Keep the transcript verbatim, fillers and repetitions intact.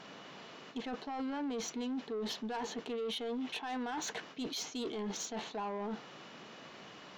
If your problem is linked to blood circulation, try musk, peach seed and safflower.